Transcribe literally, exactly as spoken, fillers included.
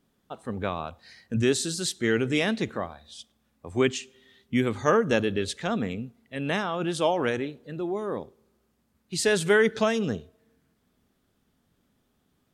not from God. And this is the spirit of the Antichrist, of which you have heard that it is coming, and now it is already in the world. He says very plainly,